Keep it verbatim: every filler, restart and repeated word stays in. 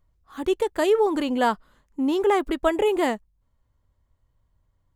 அடிக்க கை ஓங்குறீங்களா? நீங்களா இப்படி பண்றீங்க?